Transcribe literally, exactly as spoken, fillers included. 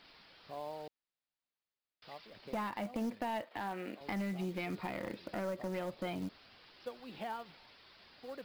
Call. Copy. I yeah, I think that um, energy vampires are like a real thing. So we have